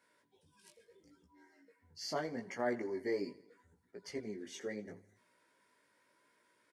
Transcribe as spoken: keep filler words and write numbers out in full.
Simon tried to evade, but Timmy restrained him.